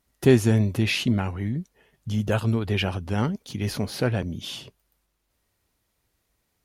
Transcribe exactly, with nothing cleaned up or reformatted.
Taizen Deshimaru dit d'Arnaud Desjardins qu'il est son seul ami.